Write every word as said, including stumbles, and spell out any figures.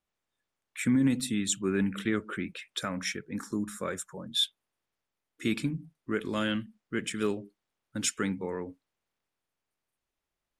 Communities within Clear Creek Township include Five Points, Peking, Red Lion, Ridgeville, and Springboro.